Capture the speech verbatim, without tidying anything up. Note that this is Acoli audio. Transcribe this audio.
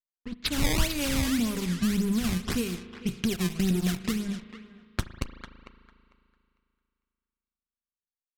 Laco aye moro odilo me acel ituko odilo matin.